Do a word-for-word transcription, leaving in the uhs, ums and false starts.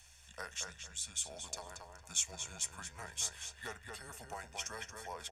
I actually use this all the time. This one is pretty nice. You gotta be careful buying these dragonflies.